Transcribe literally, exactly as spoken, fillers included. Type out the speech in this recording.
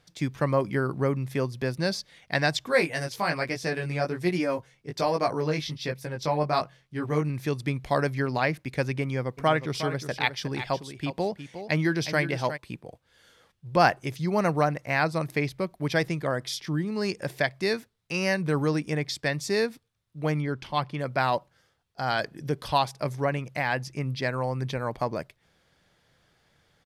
to promote your Road and Fields business. And that's great. And that's fine. Like I said in the other video, it's all about relationships and it's all about your Road and Fields being part of your life because, again, you have a product or service that actually helps people and you're just trying to help people. But if you want to run ads on Facebook, which I think are extremely effective and they're really inexpensive when you're talking about uh, the cost of running ads in general in the general public.